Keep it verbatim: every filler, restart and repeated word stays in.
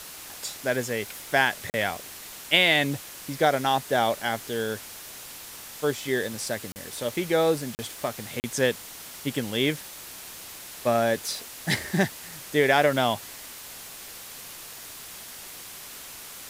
That is a fat payout. And he's got an opt-out after first year and the second year. So if he goes and just fucking hates it, he can leave. But, dude, I don't know.